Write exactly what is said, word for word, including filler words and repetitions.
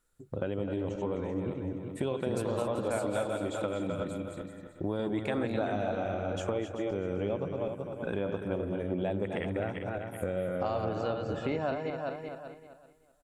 غالبا دي المشهورة الهندي. في لغة تانية اسمها خط بس الأغلب بيشتغل بيها. وبيكمل بقى شوية رياضة، رياضة كده اللي قلبك يحبها. اه بالظبط فيها